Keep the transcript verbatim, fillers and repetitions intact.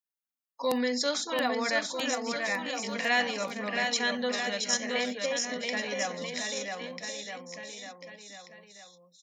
Comenzó su labor artística en radio, aprovechando su excelente y cálida voz.